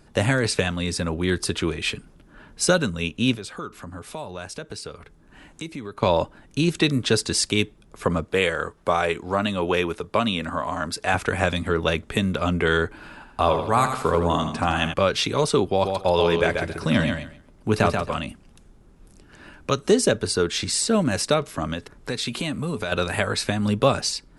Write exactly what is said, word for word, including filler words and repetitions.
The Harris family is in a weird situation. Suddenly, Eve is hurt from her fall last episode. If you recall, Eve didn't just escape from a bear by running away with a bunny in her arms after having her leg pinned under a rock for a long time, but she also walked all the way back to the clearing without the bunny. But this episode, she's so messed up from it that she can't move out of the Harris family bus.